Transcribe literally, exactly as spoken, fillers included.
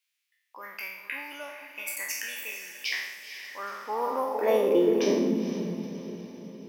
Kontentulo estas pli feliĉa ol horo plej riĉa.